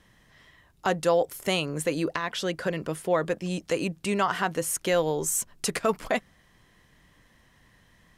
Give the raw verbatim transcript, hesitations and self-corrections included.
adult things that you actually couldn't before, but the, that you do not have the skills to cope with.